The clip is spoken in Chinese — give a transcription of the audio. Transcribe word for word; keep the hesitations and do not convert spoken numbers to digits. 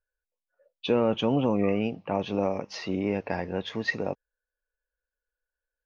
这种种原因导致了企业改革初期的